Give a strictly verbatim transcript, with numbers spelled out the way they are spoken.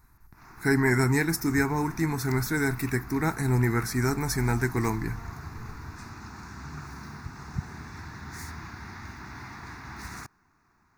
Jaime Daniel estudiaba último semestre de arquitectura en la Universidad Nacional de Colombia.